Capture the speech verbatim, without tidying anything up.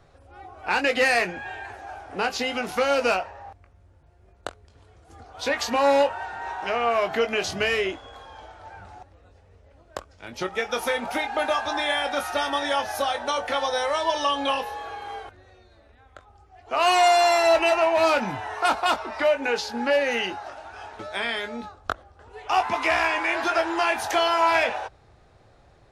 And again. And that's even further. Six more. Oh, goodness me. And should get the same treatment up in the air this time on the offside. No cover there. Over long off. Oh, another one. Goodness me. And up again into the night sky.